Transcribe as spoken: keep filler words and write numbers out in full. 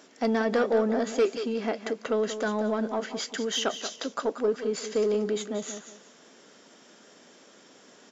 Another owner said he had to close down one of his two shops to cope with his failing business.